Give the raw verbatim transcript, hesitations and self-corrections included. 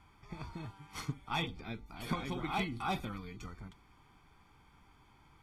I, I, I, I, I, I thoroughly enjoy country.